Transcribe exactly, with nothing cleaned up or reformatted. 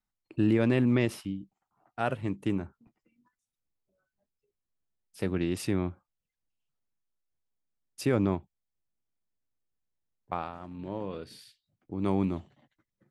Lionel Messi, Argentina. Segurísimo. ¿Sí o no? Vamos. Uno, uno.